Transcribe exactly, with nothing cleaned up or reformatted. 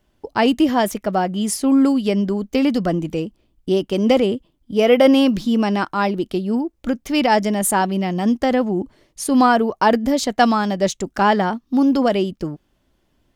ಐತಿಹಾಸಿಕವಾಗಿ ಸುಳ್ಳು ಎಂದು ತಿಳಿದುಬಂದಿದೆ, ಏಕೆಂದರೆ ಎರಡನೇ ಭೀಮನ ಆಳ್ವಿಕೆಯು ಪೃಥ್ವಿರಾಜನ ಸಾವಿನ ನಂತರವೂ ಸುಮಾರು ಅರ್ಧ ಶತಮಾನದಷ್ಟು ಕಾಲ ಮುಂದುವರೆಯಿತು.